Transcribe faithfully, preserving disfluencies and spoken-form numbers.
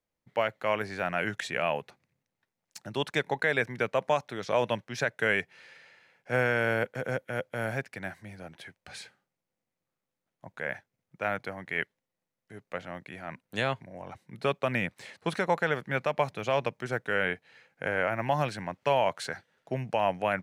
paikkaa oli sisään yksi auto. Tutkijat kokeilivat, mitä tapahtui, jos auton pysäköi, öö, öö, öö, hetkinen, mihin tämä nyt hyppäsi? Okei, tämä nyt johonkin hyppäsi johonkin ihan Joo. muualle. Totta niin, tutkijat kokeilivat, mitä tapahtui, jos auto pysäköi öö, aina mahdollisimman taakse, kumpaan vain